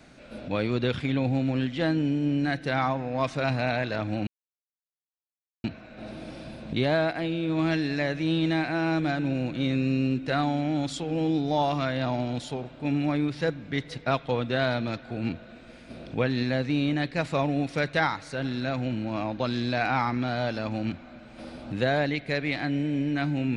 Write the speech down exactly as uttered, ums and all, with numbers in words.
ويدخلهم الجنة عرفها لهم. يا أيها الذين آمنوا إن تنصروا الله ينصركم ويثبت أقدامكم والذين كفروا فتعسا لهم وأضل أعمالهم ذلك بأنهم